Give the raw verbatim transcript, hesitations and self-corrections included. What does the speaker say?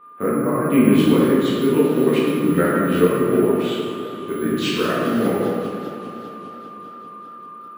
Unbinding his legs, Philip forced him back to his other horse, but then strapped him on.